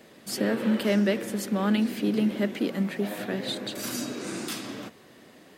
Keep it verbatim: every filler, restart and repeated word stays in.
And came back this morning feeling happy and refreshed.